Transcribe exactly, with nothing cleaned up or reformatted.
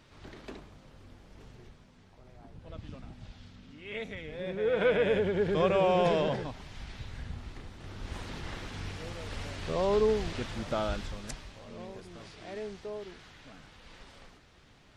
Con la pilonata. Yeah. Toro. Toro. Che puttana il sole. Era un toro.